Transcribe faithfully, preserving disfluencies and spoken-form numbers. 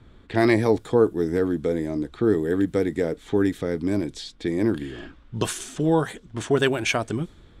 kind of held court with everybody on the crew. Everybody got forty-five minutes to interview him. Before before they went and shot the movie?